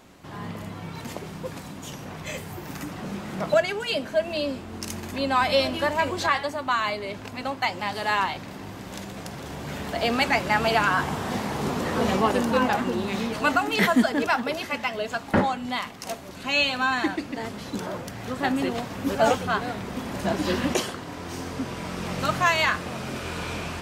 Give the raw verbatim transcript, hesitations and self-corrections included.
วันนี้ผู้หญิงขึ้นมีมีน้อยเองก็ถ้าผู้ชายก็สบายเลยไม่ต้องแต่งหน้าก็ได้แต่เอ็มไม่แต่งหน้าไม่ได้เดี๋ยวบอกจะขึ้นแบบนี้ไงมันต้องมีคอนเสิร์ตที่แบบไม่มีใครแต่งเลยสักคนน่ะจะเท่มากรู้ใครไม่รู้เออค่ะแล้วใครอ่ะ